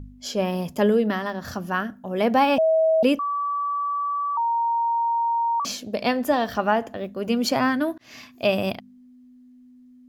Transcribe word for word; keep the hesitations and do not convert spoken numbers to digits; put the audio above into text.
שתלוי מעל הרחבה, עולה באש, באמצע רחבת הריקודים שלנו,